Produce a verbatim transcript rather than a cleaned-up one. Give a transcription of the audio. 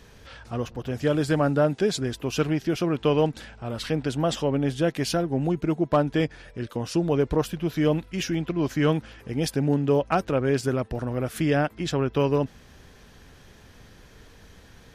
a los potenciales demandantes de estos servicios, sobre todo a las gentes más jóvenes, ya que es algo muy preocupante el consumo de prostitución y su introducción en este mundo a través de la pornografía y sobre todo